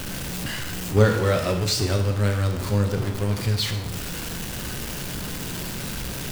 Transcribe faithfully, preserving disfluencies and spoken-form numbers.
Where, where, uh, what's the other one right around the corner that we broadcast from?